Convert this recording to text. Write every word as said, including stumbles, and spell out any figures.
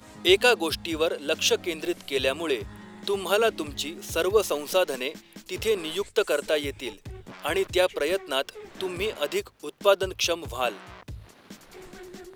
एका गोष्टीवर लक्ष केंद्रित केल्यामुळे तुम्हाला तुमची सर्व संसाधने तिथे नियुक्त करता येतील आणि त्या प्रयत्नात तुम्ही अधिक उत्पादनक्षम व्हाल.